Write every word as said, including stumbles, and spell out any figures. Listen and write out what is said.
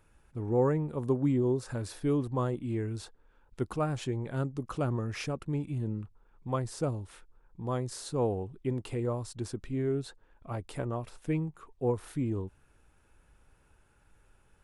The roaring of the wheels has filled my ears, the clashing and the clamor shut me in, myself, my soul in chaos disappears, I cannot think or feel.